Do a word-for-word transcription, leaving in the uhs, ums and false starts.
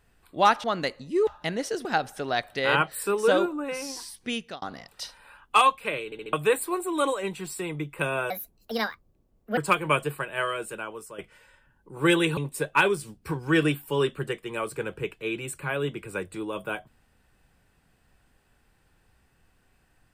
watch one that you and this is what I have selected. Absolutely. So speak on it. Okay, now this one's a little interesting because, you know, we're talking about different eras, and I was like, really hoping to, I was really fully predicting I was going to pick eighties Kylie because I do love that.